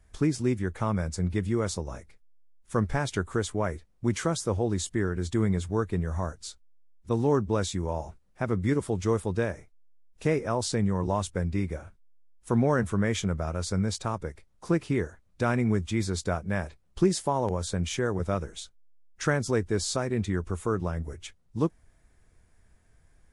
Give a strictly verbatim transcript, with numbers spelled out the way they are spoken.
Please leave your comments and give us a like. From Pastor Chris White, we trust the Holy Spirit is doing His work in your hearts. The Lord bless you all. Have a beautiful, joyful day. Que el Señor los bendiga. For more information about us and this topic, click here, dining with jesus dot net. Please follow us and share with others. Translate this site into your preferred language. Look